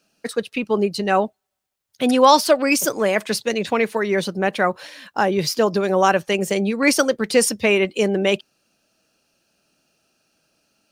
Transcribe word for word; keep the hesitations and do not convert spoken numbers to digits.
which people need to know. And you also recently, after spending twenty-four years with Metro, uh, you're still doing a lot of things, and you recently participated in the making